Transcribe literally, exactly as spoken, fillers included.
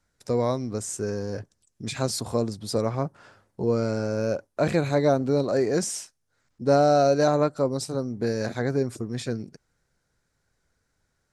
طبعا، بس آه، مش حاسه خالص بصراحة. واخر حاجة عندنا الاي اس، ده ليه علاقة مثلا بحاجات الانفورميشن.